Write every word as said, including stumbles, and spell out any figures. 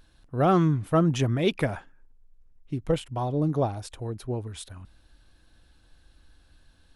Rum from Jamaica. He pushed bottle and glass towards Wolverstone.